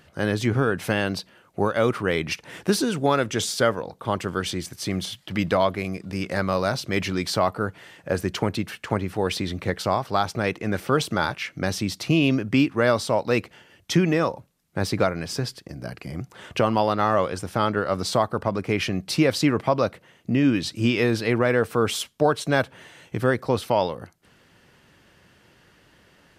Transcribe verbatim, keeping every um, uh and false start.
And as you heard, fans were outraged. This is one of just several controversies that seems to be dogging the M L S, Major League Soccer, as the twenty twenty-four season kicks off. Last night in the first match, Messi's team beat Real Salt Lake two nil. Messi got an assist in that game. John Molinaro is the founder of the soccer publication T F C Republic News. He is a writer for Sportsnet, a very close follower